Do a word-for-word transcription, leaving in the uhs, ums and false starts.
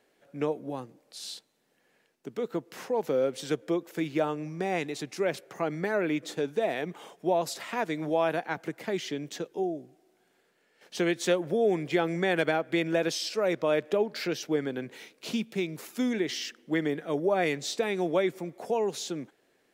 not once. The book of Proverbs is a book for young men. It's addressed primarily to them whilst having wider application to all. So it's uh, warned young men about being led astray by adulterous women and keeping foolish women away and staying away from quarrelsome